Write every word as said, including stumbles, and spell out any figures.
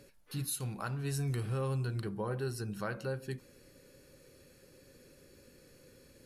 Die zum Anwesen gehörenden Gebäude sind weitläufig